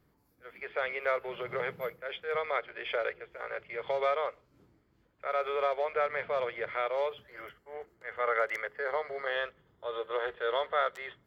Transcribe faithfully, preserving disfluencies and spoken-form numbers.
ترافیک سنگین در بزرگراه پایتخت تهران محدوده شهرک صنعتی خاوران. تردد روان در محورهای هراز، فیروزکوه، محور قدیم تهران بومهن، آزادراه تهران پردیس،